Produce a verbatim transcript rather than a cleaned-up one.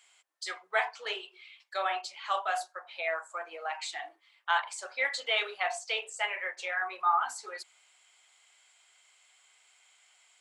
directly going to help us prepare for the election. Uh, so here today we have State Senator Jeremy Moss, who is